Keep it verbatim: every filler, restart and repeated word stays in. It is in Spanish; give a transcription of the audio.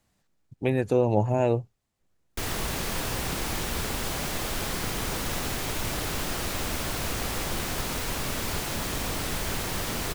Viene todo mojado.